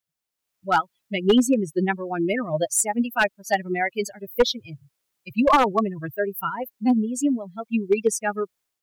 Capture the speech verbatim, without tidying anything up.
Well, magnesium is the number one mineral that seventy-five percent of Americans are deficient in. If you are a woman over thirty-five, magnesium will help you rediscover